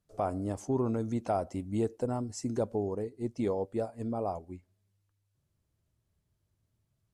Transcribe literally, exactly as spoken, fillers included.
Spagna furono invitati Vietnam, Singapore, Etiopia e Malawi.